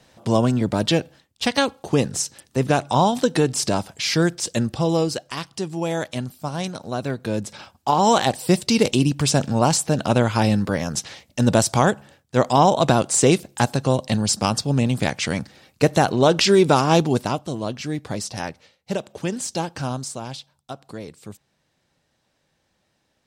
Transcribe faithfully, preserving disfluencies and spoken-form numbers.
Blowing your budget? Check out Quince. They've got all the good stuff, shirts and polos, activewear, and fine leather goods, all at fifty to eighty percent less than other high-end brands. And the best part? They're all about safe, ethical, and responsible manufacturing. Get that luxury vibe without the luxury price tag. Hit up quince.com slash upgrade for...